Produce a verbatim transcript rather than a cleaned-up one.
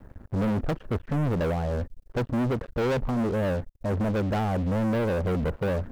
and when he touched the strings of the lyre, such music stole upon the air as never god nor mortal heard before.